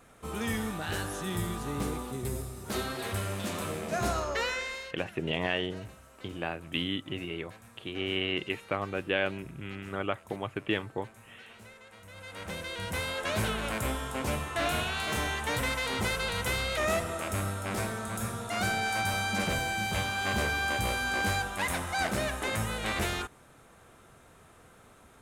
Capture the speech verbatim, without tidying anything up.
Que las tenían ahí y las vi y dije yo, que esta onda ya no las como hace tiempo.